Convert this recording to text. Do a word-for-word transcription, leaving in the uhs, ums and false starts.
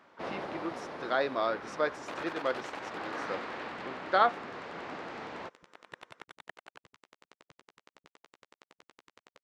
Tief genutzt dreimal. Das war jetzt das dritte Mal, dass ich das benutzt habe. Und da...